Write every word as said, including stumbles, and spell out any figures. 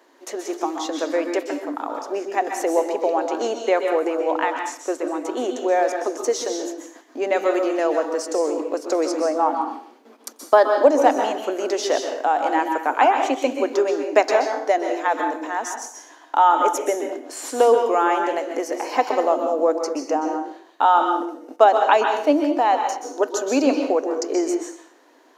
utility functions are very different from ours. We kind of say, well, people want to eat, therefore they will act because they want to eat, whereas politicians, you never really know what the story, what story is going on. But what does that mean for leadership uh, in Africa? I actually think we're doing better than we have in the past. Um, it's been slow grind, and it, there's a heck of a lot more work to be done. Um, but I think that what's really important is